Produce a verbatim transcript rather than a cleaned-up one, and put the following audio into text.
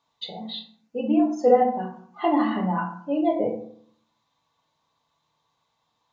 cherche, eh bien, on se lave pas. Hana hana, il y a une abeille.